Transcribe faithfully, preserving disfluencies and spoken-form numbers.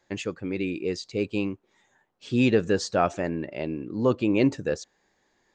Presidential Committee is taking heed of this stuff and and looking into this.